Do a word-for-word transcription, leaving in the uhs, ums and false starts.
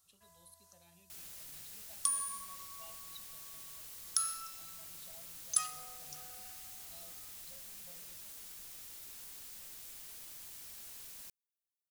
बच्चों को दोस्त की तरह ही ट्रीट करना चाहिए ताकि वो अपनी हर एक बात उनसे कर पाएँ, अपना विचार उनके आगे रख पाएँ और जब वो बड़े